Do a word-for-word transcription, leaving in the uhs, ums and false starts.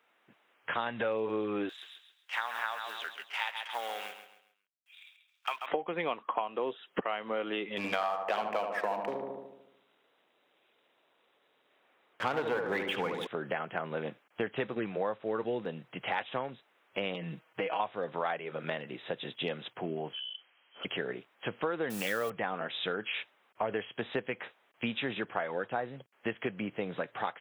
condos, townhouses, or detached homes? I'm focusing on condos, primarily in uh, downtown Toronto. Condos are a great choice for downtown living. They're typically more affordable than detached homes, and they offer a variety of amenities such as gyms, pools, security. To further narrow down our search, are there specific features you're prioritizing? This could be things like proximity